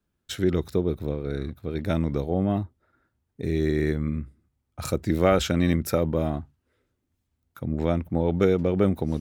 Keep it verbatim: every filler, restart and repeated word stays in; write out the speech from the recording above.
שביעי לאוקטובר כבר, כבר הגענו דרומה. החטיבה שאני נמצא בה, כמובן, כמו הרבה, בהרבה מקומות